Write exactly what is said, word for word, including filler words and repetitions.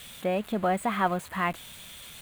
که باعث حواس پرت